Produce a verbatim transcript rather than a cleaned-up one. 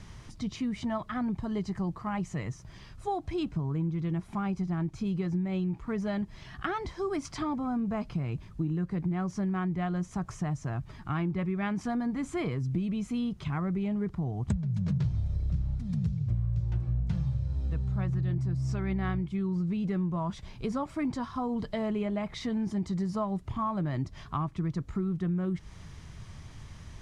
institutional and political crisis. Four people injured in a fight at Antigua's main prison. And who is Thabo Mbeki? We look at Nelson Mandela's successor. I'm Debbie Ransom and this is B B C Caribbean Report. The president of Suriname, Jules Wiedenbosch, is offering to hold early elections and to dissolve parliament after it approved a motion